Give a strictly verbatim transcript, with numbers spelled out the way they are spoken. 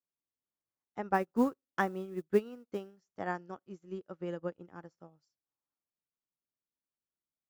And by good, I mean we bring in things that are not easily available in other stores.